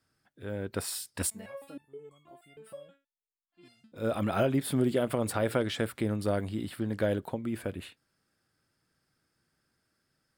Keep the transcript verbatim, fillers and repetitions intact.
Äh, das, das nervt dann irgendwann auf jeden Fall. Äh, am allerliebsten würde ich einfach ins Hi-Fi-Geschäft gehen und sagen, hier, ich will eine geile Kombi, fertig.